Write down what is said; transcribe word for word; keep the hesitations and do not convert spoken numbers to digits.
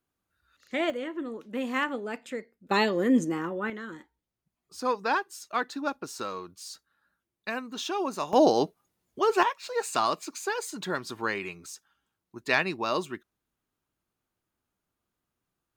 Hey, they have an they have electric violins now. Why not? So that's our two episodes. And the show as a whole was actually a solid success in terms of ratings, with Danny Wells rec-